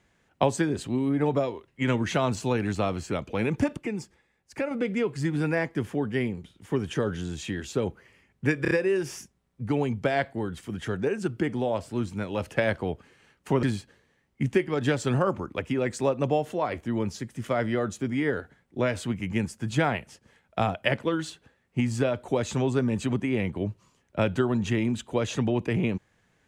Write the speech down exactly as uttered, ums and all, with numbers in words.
I'll say this. We know about, you know, Rashawn Slater's obviously not playing. And Pipkins, it's kind of a big deal because he was inactive four games for the Chargers this year. So that that is going backwards for the Chargers. That is a big loss, losing that left tackle. For the, you think about Justin Herbert, like he likes letting the ball fly, threw one sixty-five yards through the air last week against the Giants. Uh, Eckler's, he's uh, questionable, as I mentioned, with the ankle. Uh, Derwin James, questionable with the ham.